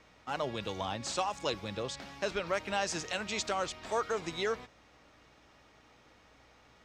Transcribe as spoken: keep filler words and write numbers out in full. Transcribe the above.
Final window line, Softlight Windows, has been recognized as Energy Star's Partner of the Year